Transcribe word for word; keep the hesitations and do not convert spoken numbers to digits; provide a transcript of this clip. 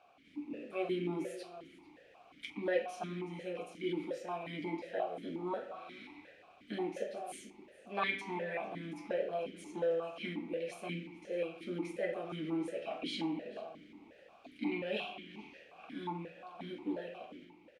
probably most rap songs. I think it's a beautiful song and I identify with it a lot. Um, except it's nighttime right now, it's quite late, so I can't really sing to the full extent of my voice. I can't be shown it. Anyway, um, I hope you like it.